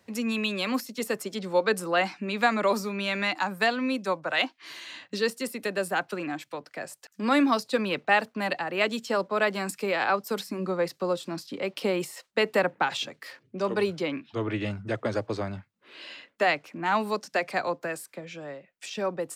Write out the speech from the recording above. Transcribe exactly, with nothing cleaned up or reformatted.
Medzi nimi nemusíte sa cítiť vôbec zle, my vám rozumieme a veľmi dobre, že ste si teda zapli náš podcast. Mojím hosťom je partner a riaditeľ poradenskej a outsourcingovej spoločnosti eCase, Peter Pašek. Dobrý deň. Dobrý deň, ďakujem za pozvanie. Tak, na úvod taká otázka, že všeobecne